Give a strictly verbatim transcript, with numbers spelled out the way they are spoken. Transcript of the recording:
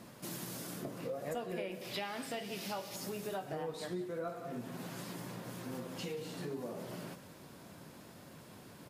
It's okay. John said he'd help sweep it up after. We'll sweep it up and we'll change to uh,